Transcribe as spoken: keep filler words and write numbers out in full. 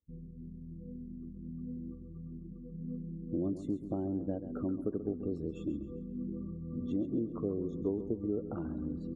Once you find that comfortable position, gently close both of your eyes